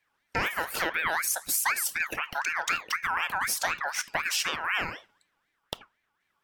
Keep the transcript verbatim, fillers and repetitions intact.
Successful people established by Sharon.